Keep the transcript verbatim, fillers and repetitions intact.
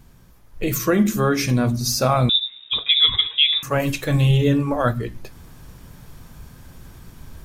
A French version of the song was released for the French-Canadian market.